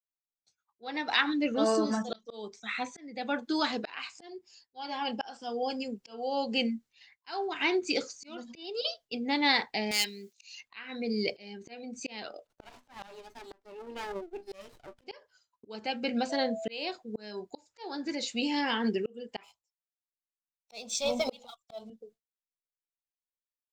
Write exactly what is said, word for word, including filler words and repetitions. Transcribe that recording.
وأنا أبقى أعمل الرز آه مثلًا. والسلطات، فحاسة إن ده برضه هيبقى أحسن، وأقعد أعمل بقى صواني وطواجن، أو عندي اختيار بالضبط. تاني إن أنا آمم، أعمل آآ زي ما أنتِ اقترحتِ عليَّ مثلًا مكرونة وجلاش أو كده، وأتبّل مثلًا فراخ و وكفتة وأنزل أشويها عند الراجل تحت. فأنتِ شايفة ممكن مين فعلًا أفضل؟ تعملي كده.